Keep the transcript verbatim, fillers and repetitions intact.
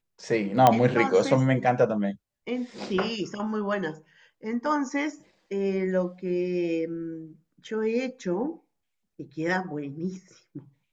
Sí, no, muy rico. Eso a mí Entonces, me encanta también. en- sí, son muy buenas. Entonces, eh, lo que mm, yo he hecho, y queda buenísimo.